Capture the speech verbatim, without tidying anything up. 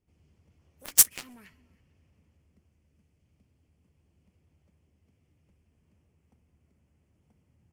What's the camera?